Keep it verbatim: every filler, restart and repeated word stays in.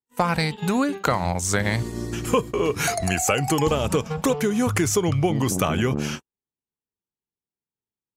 fare due cose. Oh, oh, mi sento onorato, proprio io che sono un buon gustaio.